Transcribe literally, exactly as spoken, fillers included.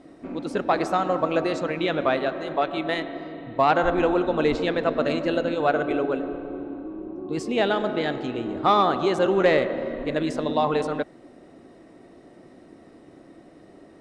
वो तो सिर्फ पाकिस्तान और बांग्लादेश और इंडिया में पाए जाते हैं। बाकी मैं बारह रबीउल अव्वल को मलेशिया में था, पता ही नहीं चल रहा था कि बारह रबीउल अव्वल है, तो इसलिए अलामत बयान की गई है। हाँ, ये ज़रूर है कि नबी सल्लल्लाहु अलैहि वसल्लम